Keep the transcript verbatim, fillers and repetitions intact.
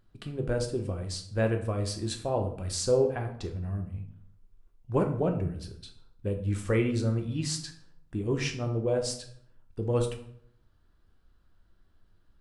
Seeking the best advice, that advice is followed by so active an army. What wonder is it that Euphrates on the east, the ocean on the west, the most